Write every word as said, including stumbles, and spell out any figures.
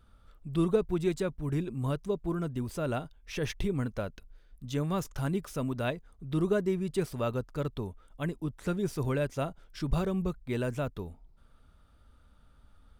दुर्गापूजेच्या पुढील महत्त्वपूर्ण दिवसाला षष्ठी म्हणतात, जेव्हा स्थानिक समुदाय दुर्गादेवीचे स्वागत करतो आणि उत्सवी सोहळ्याचा शुभारंभ केला जातो.